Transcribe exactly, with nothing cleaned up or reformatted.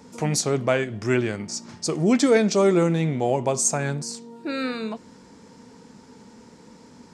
sponsored by Brilliant. So would you enjoy learning more about science? Hmm.